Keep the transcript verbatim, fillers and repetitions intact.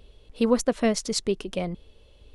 He was the first to speak again.